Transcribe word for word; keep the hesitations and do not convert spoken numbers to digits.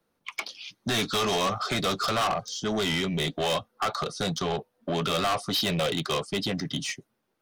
内格罗黑德克纳是位于美国阿肯色州伍德拉夫县的一个非建制地区。